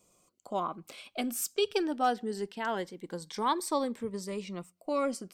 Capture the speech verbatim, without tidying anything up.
calm. And speaking about musicality, because drum solo improvisation, of course, it